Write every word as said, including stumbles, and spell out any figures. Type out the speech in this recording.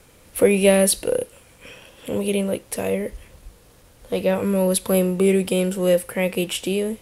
for you guys, but I'm getting like tired. Like I'm always playing video games with Crank H D,